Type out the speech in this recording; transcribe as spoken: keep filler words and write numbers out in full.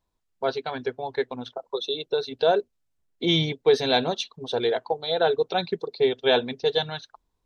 básicamente como que conozcan cositas y tal. Y pues en la noche, como salir a comer algo tranqui, porque realmente allá no es